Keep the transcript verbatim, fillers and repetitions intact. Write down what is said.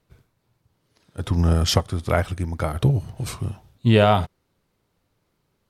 En toen uh, zakte het er eigenlijk in elkaar, toch? Of, uh... Ja.